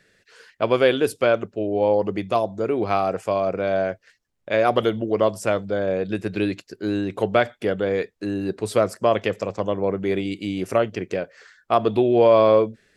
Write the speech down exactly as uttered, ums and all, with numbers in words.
Jag var väldigt spänd på honom i Dannero här för eh, ja, men en månad sedan, eh, lite drygt i comebacken eh, i, på svensk mark efter att han hade varit nere i, i Frankrike. Ja, men då